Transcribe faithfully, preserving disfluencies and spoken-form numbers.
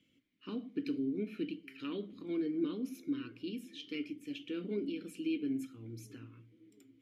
Hauptbedrohung für die graubraunen Mausmakis stellt die Zerstörung ihres Lebensraums dar.